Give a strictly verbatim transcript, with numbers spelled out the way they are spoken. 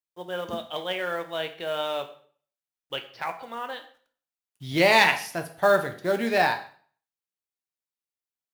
A little bit of a, a layer of like uh, like talcum on it. Yes, that's perfect. Go do that.